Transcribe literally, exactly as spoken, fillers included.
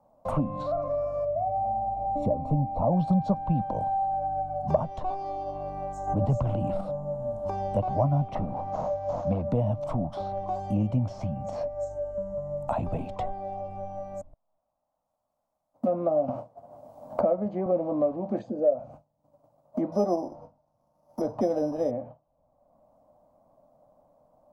trees, sheltering thousands of people, but with the belief that one or two may bear fruits yielding seeds. I wait. ನನ್ನ ಕಾವ್ಯ ಜೀವನವನ್ನು ರೂಪಿಸಿದ ಇಬ್ಬರು ವ್ಯಕ್ತಿಗಳೆಂದರೆ